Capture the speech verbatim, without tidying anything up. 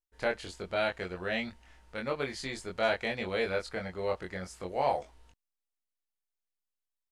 touches the back of the ring, but nobody sees the back anyway. That's going to go up against the wall.